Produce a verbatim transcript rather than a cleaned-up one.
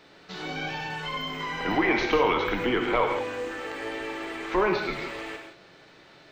And we installers can be of help. For instance,